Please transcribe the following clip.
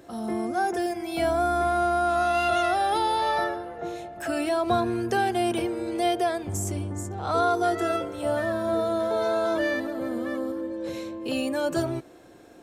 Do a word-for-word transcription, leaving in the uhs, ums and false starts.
Ağladın ya, kıyamam dönerim nedensiz. Ağladın ya, inadım.